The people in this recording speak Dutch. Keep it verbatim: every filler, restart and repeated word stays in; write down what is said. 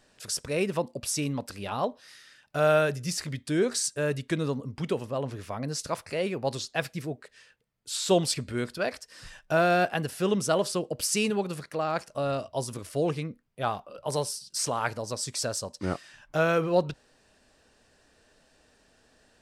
het verspreiden van obscene materiaal. Uh, die distributeurs uh, die kunnen dan een boete of wel een vervangenisstraf krijgen, wat dus effectief ook soms gebeurd werd. Uh, en de film zelf zou obscene worden verklaard uh, als de vervolging, ja, als dat slaagde, als dat succes had. Ja. Uh, wat